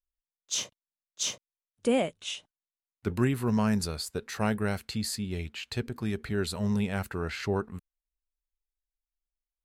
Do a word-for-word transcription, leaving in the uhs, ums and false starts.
ch, ch, ditch. The breve reminds us that trigraph T C H typically appears only after a short